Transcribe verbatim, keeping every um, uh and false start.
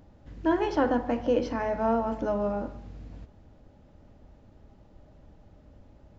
knowledge of the package however was lower